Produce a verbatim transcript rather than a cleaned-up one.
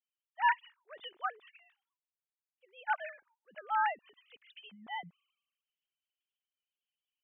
That was in one field. In the other were the lives of sixteen men.